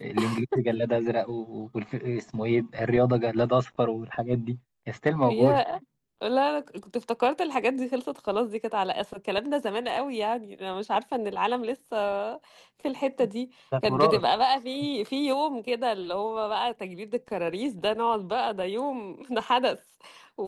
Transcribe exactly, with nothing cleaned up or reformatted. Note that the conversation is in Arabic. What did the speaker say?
الانجليزي جلاد ازرق و- والف... اسمه ايه الرياضه جلاد اصفر والحاجات دي هي ستيل موجوده. يا لا، انا كنت افتكرت الحاجات دي خلصت خلاص، دي كانت على اساس الكلام ده زمان قوي يعني. انا مش عارفه ان العالم لسه في الحته دي. ده كانت تراث. بتبقى بقى في في يوم كده اللي هو بقى تجديد الكراريس ده، نقعد بقى ده يوم ده حدث.